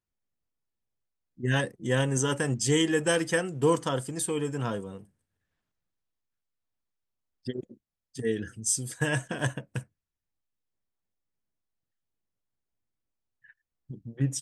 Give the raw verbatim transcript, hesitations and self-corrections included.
Ya, yani zaten C ile derken dört harfini söyledin hayvanın. C, Ceylan. Süper. Bitki